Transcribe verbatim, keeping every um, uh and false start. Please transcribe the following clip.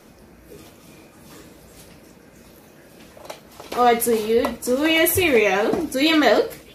Or do you do your cereal, do your milk,